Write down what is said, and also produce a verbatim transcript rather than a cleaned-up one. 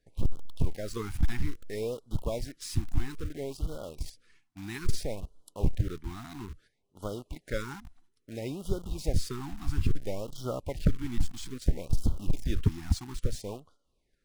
que no caso da U F R é de quase cinquenta milhões de reais. Nessa altura do ano, vai implicar na inviabilização das atividades já a partir do início do segundo semestre. E repito, e essa é uma situação